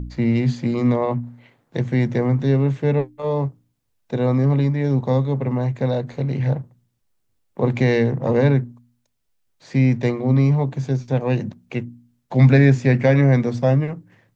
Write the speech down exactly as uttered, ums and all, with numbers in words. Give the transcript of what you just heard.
Sí, sí, no. Definitivamente yo prefiero tener un hijo lindo y educado que permanezca la que elija. Porque, a ver, si tengo un hijo que se desarrolla, que cumple dieciocho años en dos años,